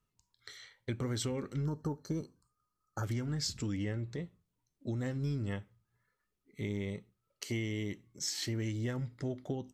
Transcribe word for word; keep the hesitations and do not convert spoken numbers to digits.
El profesor notó que había una estudiante, una niña, eh, que se veía un poco